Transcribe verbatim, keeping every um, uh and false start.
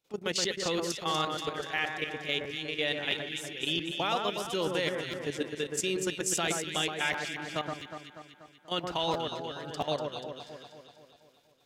with my shit post on Twitter at D K D A N I E C A E while I'm still there, because it, it seems like the site might actually become intolerable or intolerable.